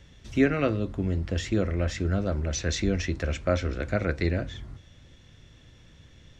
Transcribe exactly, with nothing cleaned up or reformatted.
Gestiona la documentació relacionada amb les cessions i traspassos de carreteres.